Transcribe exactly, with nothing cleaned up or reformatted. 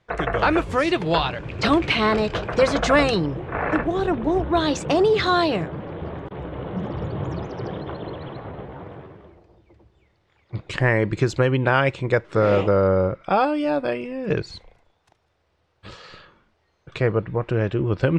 I'm afraid of water. Don't panic. There's a drain. The water won't rise any higher. Okay, because maybe now I can get the, the... Oh, yeah, there he is. Okay, but what do I do with him?